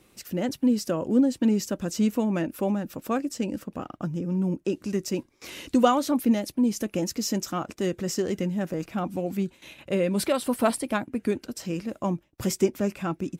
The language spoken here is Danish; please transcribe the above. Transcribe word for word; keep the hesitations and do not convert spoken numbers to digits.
finansminister og udenrigsminister, partiformand, formand for Folketinget, for bare at nævne nogle enkelte ting. Du var jo som finansminister ganske centralt øh, placeret i den her valgkamp, hvor vi øh, måske også for første gang begyndte at tale om præsidentvalgkampe i